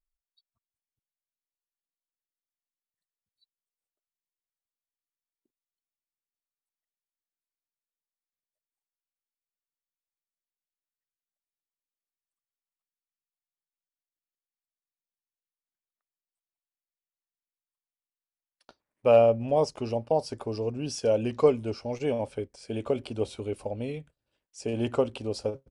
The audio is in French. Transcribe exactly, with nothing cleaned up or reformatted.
Bah, moi, ce que j'en pense, c'est qu'aujourd'hui, c'est à l'école de changer, en fait. C'est l'école qui doit se réformer. C'est l'école qui doit s'adapter